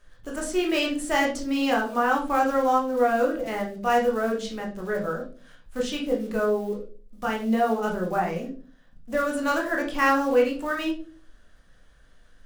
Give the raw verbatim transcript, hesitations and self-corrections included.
that the sea maiden said to me a mile farther along the road, and by the road she meant the river, for she could go by no other way, there was another herd of cattle waiting for me.